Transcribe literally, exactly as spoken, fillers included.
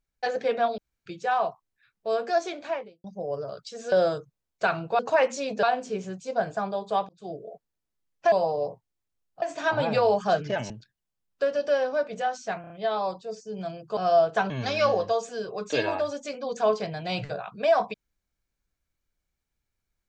但是偏偏我比较我的个性太灵活了，其实呃长官、会计的官其实基本上都抓不住我。哦，但是他们又哦，是很这样。对对对，会比较想要就是能够呃长，那因为我嗯嗯，都是我几乎都对啦，是进度超前的那个啦，没有比